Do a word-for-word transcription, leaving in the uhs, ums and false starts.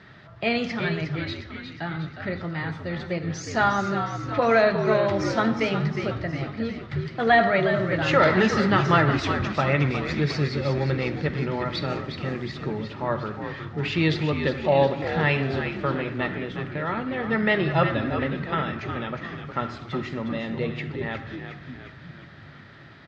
Anytime they've reached um, critical mass, there's been some quota, goal, something to put them in. Can you elaborate a little bit on sure, that? Sure, and this is not my research by any means. This is a woman named Pippa Norris out of the Kennedy School at Harvard, where she has looked at all the kinds of affirmative mechanisms there are, and there, there are many of them, many kinds. You can have a constitutional mandate, you can have